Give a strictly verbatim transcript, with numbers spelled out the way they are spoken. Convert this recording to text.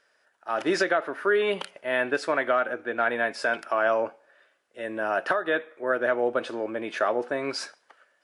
Uh, these I got for free, and this one I got at the ninety-nine cent aisle in uh, Target, where they have a whole bunch of little mini travel things.